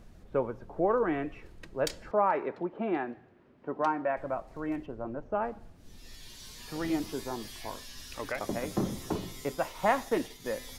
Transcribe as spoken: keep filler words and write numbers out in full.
So if it's a quarter inch, let's try, if we can, to grind back about three inches on this side, three inches on the part. Okay. Okay. It's a half inch thick.